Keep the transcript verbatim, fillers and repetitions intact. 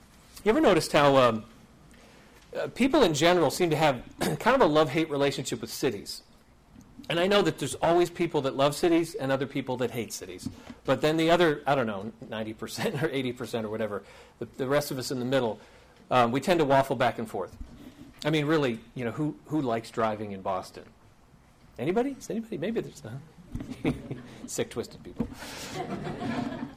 You ever noticed how um, uh, people in general seem to have kind of a love-hate relationship with cities? And I know that there's always people that love cities and other people that hate cities. But then the other, I don't know, ninety percent or eighty percent or whatever, the, the rest of us in the middle, um, we tend to waffle back and forth. I mean, really, you know, who who likes driving in Boston? Anybody? Is anybody? Maybe there's not. Sick, twisted people.